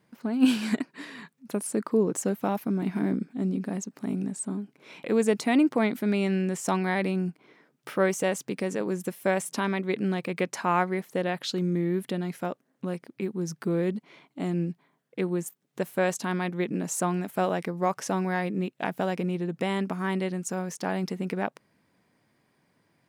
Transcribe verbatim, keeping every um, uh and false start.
playing it. That's so cool. It's so far from my home and you guys are playing this song. It was a turning point for me in the songwriting process because it was the first time I'd written like a guitar riff that actually moved and I felt like it was good, and it was the first time I'd written a song that felt like a rock song where I ne- I felt like I needed a band behind it, and so I was starting to think about